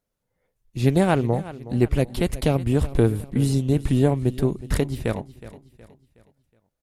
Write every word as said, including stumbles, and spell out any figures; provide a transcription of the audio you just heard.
Généralement, les plaquettes carburent peuvent usiner plusieurs métaux très différents.